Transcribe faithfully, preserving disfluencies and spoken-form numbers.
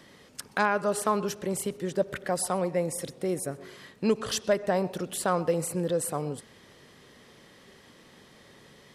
A adoção dos princípios da precaução e da incerteza no que respeita à introdução da incineração nos